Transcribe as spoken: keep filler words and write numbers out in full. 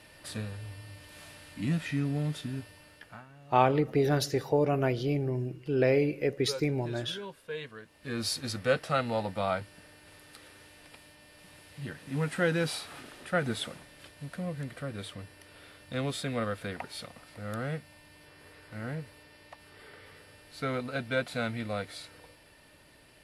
Άλλοι πήγαν στη χώρα να γίνουν, λέει, επιστήμονες. Here, you want to try this? Try this one. Come over and try this one. And we'll sing one of our favorite songs. All right? All right? So at, at bedtime, he likes